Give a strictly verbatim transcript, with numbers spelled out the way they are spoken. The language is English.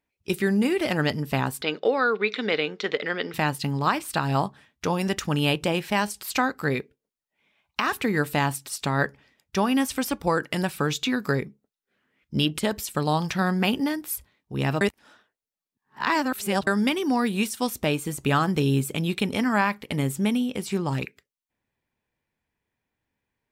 If you're new to intermittent fasting or recommitting to the intermittent fasting lifestyle, join the twenty-eight day Fast Start group. After your fast start, join us for support in the first year group. Need tips for long-term maintenance? We have a Either there are many more useful spaces beyond these, and you can interact in as many as you like.